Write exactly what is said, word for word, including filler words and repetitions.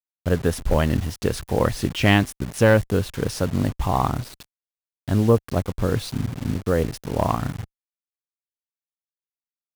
But at this point in his discourse, it chanced that Zarathustra suddenly paused and looked like a person in the greatest alarm.